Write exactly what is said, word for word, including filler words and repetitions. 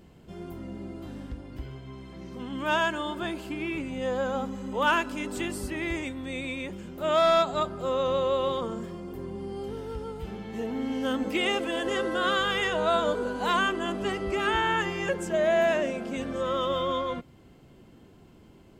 Right over here, why can't you see me? Oh, oh, oh. And I'm giving it my all, but I'm not the guy you're taking on.